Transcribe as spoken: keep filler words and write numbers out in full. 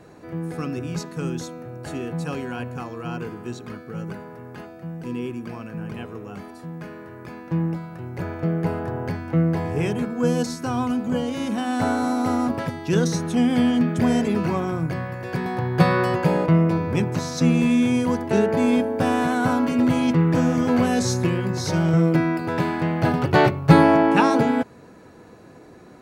From the East Coast to Telluride, Colorado to visit my brother in eighty-one, and I never left. Headed west on a Greyhound, just turned twenty-one. Went to see what could be found beneath the western sun.